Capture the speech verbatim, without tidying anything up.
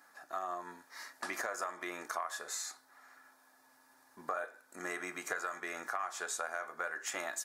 um, because I'm being cautious. But maybe because I'm being cautious, I have a better chance.